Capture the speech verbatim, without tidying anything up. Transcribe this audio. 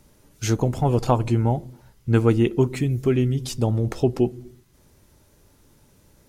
Je comprends votre argument, ne voyez aucune polémique dans mon propos.